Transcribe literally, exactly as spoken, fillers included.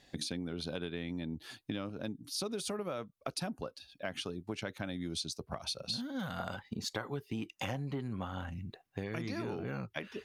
mixing, there's editing, and, you know, and so there's sort of a, a template, actually, which I kind of use as the process. Ah, you start with the end in mind. There I you do. go. Yeah. I do.